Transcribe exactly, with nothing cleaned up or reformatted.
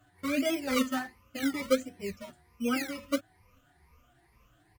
Two days later, King anticipated one week before